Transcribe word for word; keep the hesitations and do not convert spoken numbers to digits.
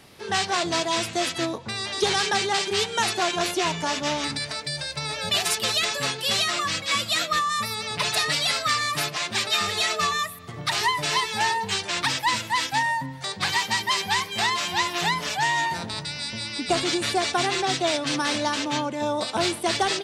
Me valoraste tú, llegan más lágrimas, todo se acabó. Mishki yakuki yawas, la yawas, achao yawas, añao yawas. Decidí separarme de un mal amor, hoy se terminó.